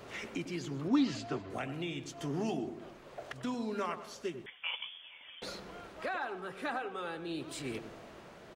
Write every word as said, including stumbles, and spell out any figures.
It is wisdom one needs to rule. Do not think. Calma, calma, amici.